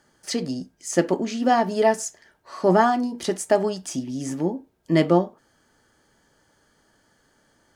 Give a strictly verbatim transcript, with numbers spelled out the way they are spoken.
prostředí se používá výraz chování představující výzvu nebo